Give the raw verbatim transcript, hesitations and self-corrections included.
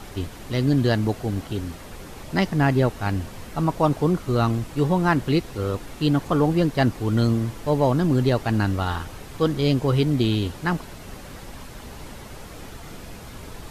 และเงินเดือนบ่คุ้มกินในขณะเดียวกันกรรมกรขนเครื่องอยู่โรงงานผลิตเกิบที่นครหลวงเวียงจันทน์ผู้หนึ่งก็เว้าในมือเดียวกันนั่นว่าตนเองก็เห็นดีนำ